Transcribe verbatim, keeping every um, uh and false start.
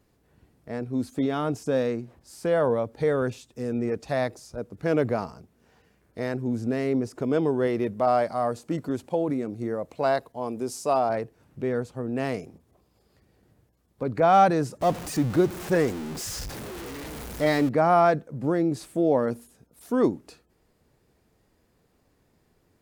and whose fiancee, Sarah, perished in the attacks at the Pentagon, and whose name is commemorated by our speaker's podium here. A plaque on this side bears her name. But God is up to good things, and God brings forth fruit.